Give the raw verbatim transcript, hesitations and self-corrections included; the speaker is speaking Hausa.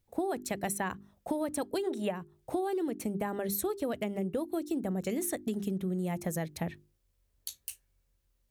kowace ƙasa ko wata ƙungiya ko wani mutum damar soke waɗannan dokokin da Majalisar Ɗinkin Duniya ta zartar.